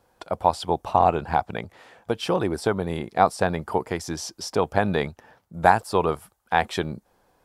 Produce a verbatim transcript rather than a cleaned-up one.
a possible pardon happening. But surely with so many outstanding court cases still pending, that sort of action